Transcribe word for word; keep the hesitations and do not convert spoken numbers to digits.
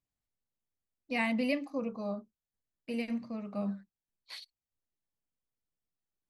Yani bilim kurgu. Bilim kurgu.